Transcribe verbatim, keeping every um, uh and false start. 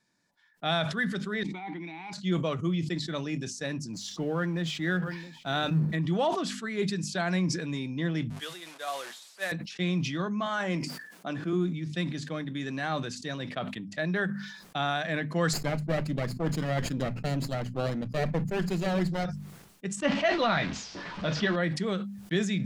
Uh, three for three is back. I'm going to ask you about who you think is going to lead the Sens in scoring this year. Um, and do all those free agent signings and the nearly billion dollars spent change your mind on who you think is going to be the now the Stanley Cup contender? Uh, and of course, that's brought to you by sportsinteraction.com slash volume. But first, as always, Wes, it's the headlines. Let's get right to it. Busy